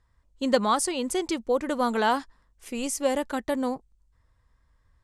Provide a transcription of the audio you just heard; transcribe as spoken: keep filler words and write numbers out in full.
இந்த மாசம் incentive போட்டுடுவாங்களா? Fees வேற கட்டணும்.